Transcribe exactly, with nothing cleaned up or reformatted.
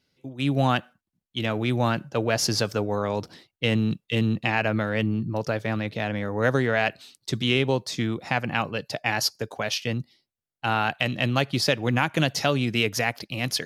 we want, you know, we want the Wes's of the world in, in Adam or in Multifamily Academy or wherever you're at to be able to have an outlet to ask the question. Uh, and, and like you said, we're not going to tell you the exact answer.